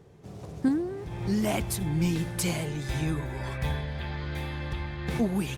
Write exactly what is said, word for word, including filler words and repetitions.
Hmm? Let me tell you. We